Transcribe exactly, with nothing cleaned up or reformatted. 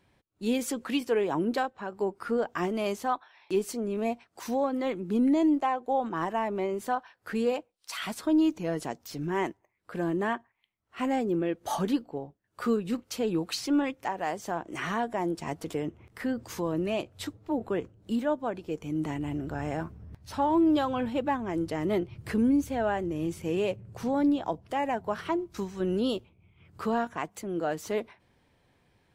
예수 그리스도를 영접하고 그 안에서 예수님의 구원을 믿는다고 말하면서 그의 자손이 되어졌지만, 그러나 하나님을 버리고 그 육체의 욕심을 따라서 나아간 자들은 그 구원의 축복을 잃어버리게 된다는 거예요. 성령을 회방한 자는 금세와 내세에 구원이 없다라고 한 부분이 그와 같은 것을